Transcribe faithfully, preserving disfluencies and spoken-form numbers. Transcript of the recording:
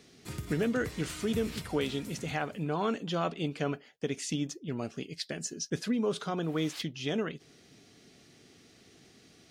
Remember, your freedom equation is to have non-job income that exceeds your monthly expenses. The three most common ways to generate